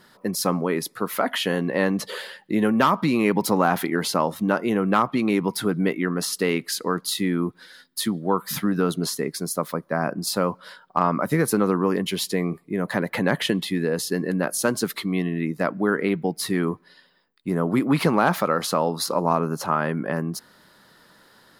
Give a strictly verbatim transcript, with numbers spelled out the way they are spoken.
in some ways, perfection, and, you know, not being able to laugh at yourself, not, you know, not being able to admit your mistakes or to, to work through those mistakes and stuff like that. And so um, I think that's another really interesting, you know, kind of connection to this, and in that sense of community, that we're able to, you know, we, we can laugh at ourselves a lot of the time. And